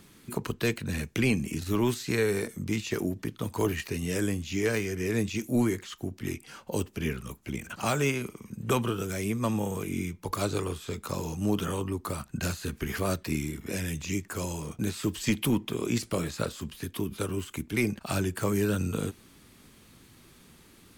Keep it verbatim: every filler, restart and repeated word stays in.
Ako potekne plin iz Rusije, bit će upitno korištenje el en ge-a jer je el en ge uvijek skuplji od prirodnog plina. Ali dobro da ga imamo i pokazalo se kao mudra odluka da se prihvati el en ge kao ne supstitut, ispao je sad supstitut za ruski plin, ali kao jedan